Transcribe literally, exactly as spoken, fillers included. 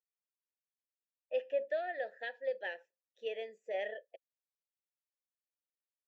Es que todos los Hufflepuff quieren ser